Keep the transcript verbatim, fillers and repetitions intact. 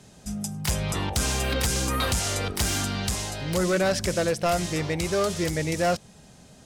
Muy buenas, ¿qué tal están? Bienvenidos, bienvenidas